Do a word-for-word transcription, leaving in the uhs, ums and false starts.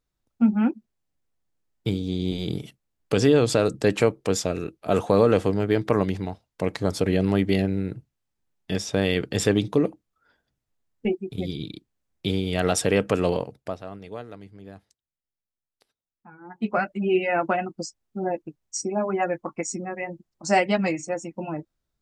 Ujú. Y pues sí, o sea, de hecho, pues al, al juego le fue muy bien por lo mismo, porque construyeron muy bien ese, ese vínculo Sí, sí, sí. y, y a la serie pues lo pasaron igual, la misma idea. Ah, y, cua- y eh, bueno, pues la- sí la voy a ver porque sí me habían, o sea, ella me decía así como él.